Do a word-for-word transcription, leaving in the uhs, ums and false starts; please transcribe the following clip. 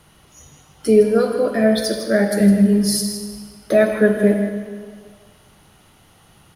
The local aristocrat and his decrepit